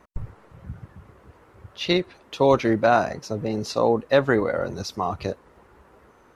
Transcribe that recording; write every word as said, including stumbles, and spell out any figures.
Cheap tawdry bags are being sold everywhere in this market.